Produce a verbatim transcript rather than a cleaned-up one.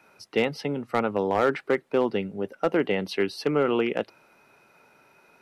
Dancing in front of a large brick building with other dancers similarly attired.